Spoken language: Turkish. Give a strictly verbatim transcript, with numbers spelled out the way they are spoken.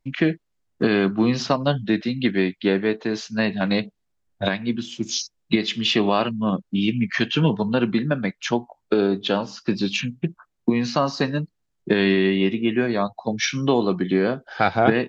Çünkü e, bu insanların dediğin gibi G B T'sine hani herhangi bir suç geçmişi var mı, iyi mi, kötü mü bunları bilmemek çok e, can sıkıcı. Çünkü bu insan senin e, yeri geliyor yan komşun da olabiliyor Haha.